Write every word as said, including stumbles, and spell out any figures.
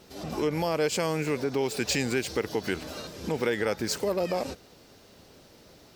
În mare, așa, în jur de două sute cincizeci per copil. Nu prea e gratis școala, dar